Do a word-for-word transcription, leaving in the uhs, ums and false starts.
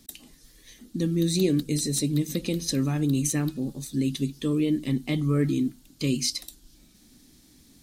The museum is a significant surviving example of late Victorian and Edwardian taste.